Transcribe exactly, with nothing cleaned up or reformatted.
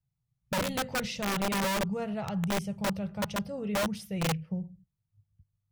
Illi kull xahar jagħmlu gwerra qaddisa kontra l-kaċċaturi mhux se jirbħu.